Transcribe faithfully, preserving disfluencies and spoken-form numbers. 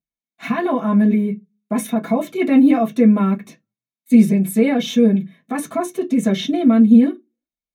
Hallo Amelie, was verkauft ihr denn hier auf dem Markt? Sie sind sehr schön. Was kostet dieser Schneemann hier?